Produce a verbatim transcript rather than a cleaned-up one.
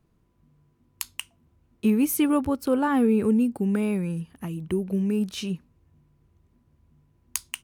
Ìrísí roboto láàrin onígun mẹ́rin àìdógún méjì.